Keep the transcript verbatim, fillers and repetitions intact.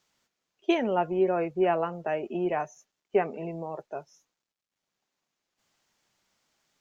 Kien la viroj vialandaj iras, kiam ili mortas?